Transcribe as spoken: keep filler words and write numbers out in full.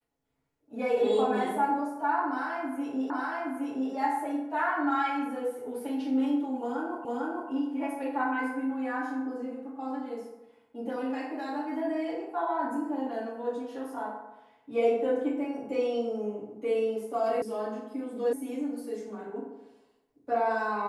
E aí ele começa a gostar mais e, e, mais, e, e aceitar mais esse, o sentimento humano, humano e respeitar mais o Inuyasha, inclusive, por causa disso. Então ele vai cuidar da vida dele e falar, ah, desencana, não vou te encher o saco. E aí, tanto que tem, tem, tem história, episódio, que os dois precisam do Sesshomaru pra